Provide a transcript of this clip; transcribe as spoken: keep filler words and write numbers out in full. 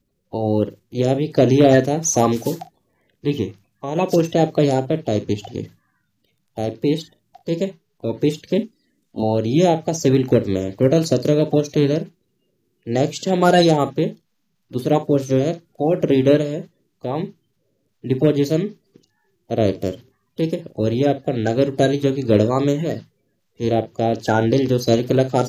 और यह भी कल ही आया था शाम को। देखिए पहला पोस्ट है आपका यहाँ पर टाइपिस्ट के, टाइपिस्ट ठीक है, कॉपिस्ट के, और ये आपका सिविल कोर्ट में है। टोटल सत्रह का पोस्ट है इधर। नेक्स्ट हमारा यहाँ पे दूसरा पोस्ट जो है कोर्ट रीडर है कम डिपोजिशन राइटर ठीक है, और ये आपका नगर उटारी जो कि गढ़वा में है। फिर आपका चांडिल जो सर्किल